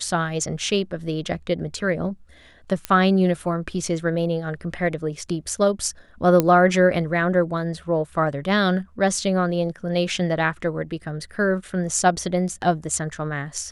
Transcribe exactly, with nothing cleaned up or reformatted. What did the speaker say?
size and shape of the ejected material, the fine uniform pieces remaining on comparatively steep slopes, while the larger and rounder ones roll farther down, resting on the inclination that afterward becomes curved from the subsidence of the central mass.